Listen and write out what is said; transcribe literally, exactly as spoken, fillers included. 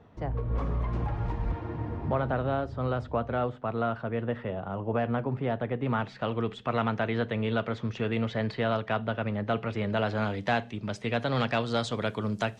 Bona tarda, són les quatre, us parla Javier De Gea. El govern ha confiat aquest dimarts que els grups parlamentaris atenguin la presumpció d'innocència del cap de gabinet del president de la Generalitat, investigat en una causa sobre contactes